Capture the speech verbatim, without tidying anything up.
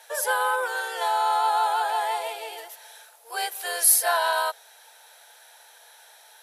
are alive with the sound.